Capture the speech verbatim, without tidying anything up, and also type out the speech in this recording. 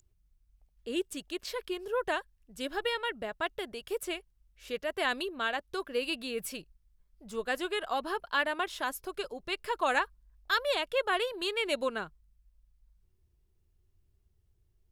এই চিকিৎসা কেন্দ্রটা যেভাবে আমার ব্যাপারটা দেখেছে সেটাতে আমি মারাত্মক রেগে গিয়েছি। যোগাযোগের অভাব আর আমার স্বাস্থ্যকে উপেক্ষা করা আমি একেবারেই মেনে নেব না।